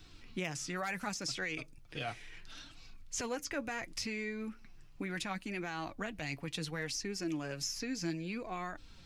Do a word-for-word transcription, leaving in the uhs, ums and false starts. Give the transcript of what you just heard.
Yes, you're right across the street. Yeah. So let's go back to, we were talking about Red Bank, which is where Susan lives. Susan, you are